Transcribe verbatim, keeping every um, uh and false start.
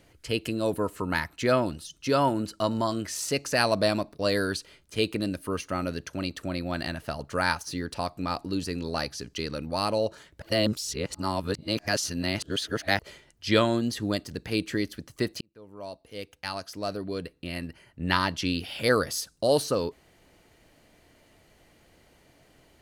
taking over for Mac Jones. Jones among six Alabama players taken in the first round of the twenty twenty-one N F L Draft. So you're talking about losing the likes of Jalen Waddle, Jones, who went to the Patriots with the fifteenth overall pick, Alex Leatherwood, and Najee Harris. Also,